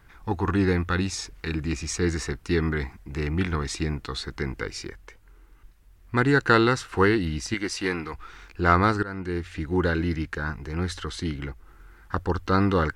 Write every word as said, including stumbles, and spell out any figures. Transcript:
ocurrida en París el dieciséis de septiembre de mil novecientos setenta y siete. María Callas fue y sigue siendo la más grande figura lírica de nuestro siglo, aportando al